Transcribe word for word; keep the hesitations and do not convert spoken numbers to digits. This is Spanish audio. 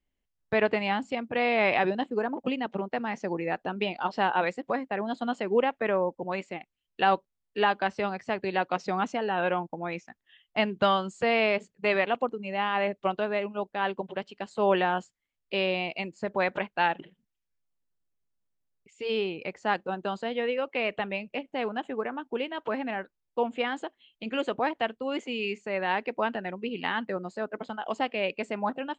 pero tenían siempre, había una figura masculina por un tema de seguridad también. O sea, a veces puedes estar en una zona segura, pero como dice, la, o- la ocasión, exacto, y la ocasión hacia el ladrón, como dicen. Entonces, de ver la oportunidad, de pronto de ver un local con puras chicas solas, eh, en- se puede prestar. Sí, exacto. Entonces yo digo que también este, una figura masculina puede generar confianza, incluso puede estar tú y si se da que puedan tener un vigilante o no sé, otra persona, o sea, que, que se muestre una